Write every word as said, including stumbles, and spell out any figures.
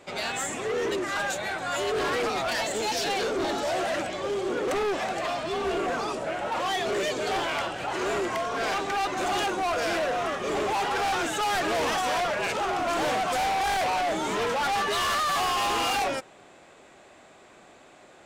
I guess the country